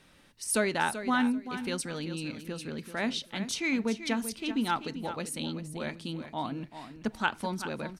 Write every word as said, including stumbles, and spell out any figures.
So that so one, that one, it feels really it feels new, really it feels really fresh. Really fresh. And two, we're and two, just we're keeping just up with what we're seeing, what we're seeing working, working on, on the platforms, the platforms where we're